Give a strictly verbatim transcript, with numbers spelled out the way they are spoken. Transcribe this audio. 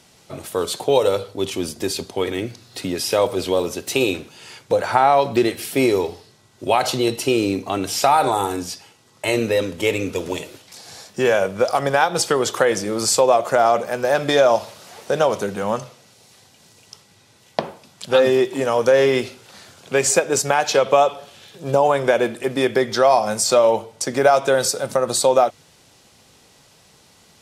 in the first quarter, which was disappointing to yourself as well as the team. But how did it feel watching your team on the sidelines and them getting the win? Yeah, the, I mean, the atmosphere was crazy. It was a sold-out crowd, and the N B L, they know what they're doing. They, you know, they they set this matchup up knowing that it, it'd be a big draw, and so to get out there in, in front of a sold-out